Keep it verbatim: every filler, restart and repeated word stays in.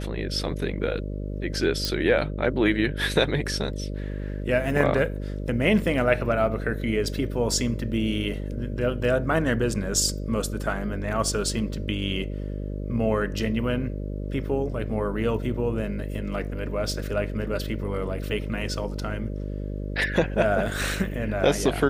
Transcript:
definitely is something that exists. So yeah, I believe you. That makes sense. Yeah, and then wow. the the main thing I like about Albuquerque is people seem to be they they mind their business most of the time, and they also seem to be more genuine people, like more real people than in like the Midwest. I feel like the Midwest people are like fake nice all the time. Uh, and uh, that's yeah. the